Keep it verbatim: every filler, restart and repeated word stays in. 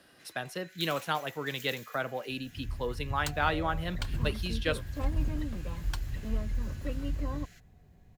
expensive. You know, it's not like we're going to get incredible A D P closing line value on him, but he's just...